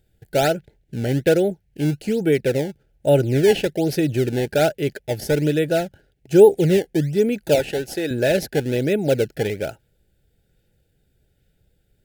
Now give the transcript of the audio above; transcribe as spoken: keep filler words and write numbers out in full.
Car मेंटरों, इंक्यूबेटरों और निवेशकों से जुड़ने का एक अवसर मिलेगा जो उन्हें उद्यमी कौशल से लैस करने में मदद करेगा।